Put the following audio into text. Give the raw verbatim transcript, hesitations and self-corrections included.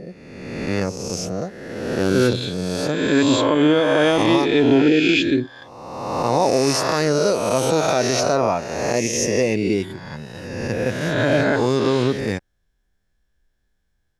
yapmasın. Evet. Bayağı bir domine etmişti. Ama o İspanya'da Russell kardeşler vardı. Her ikisi de N B A. Onu da unutmayın.